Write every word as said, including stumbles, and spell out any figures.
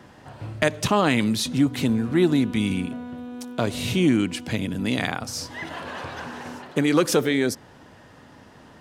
At times, you can really be a huge pain in the ass. And he looks up and he goes,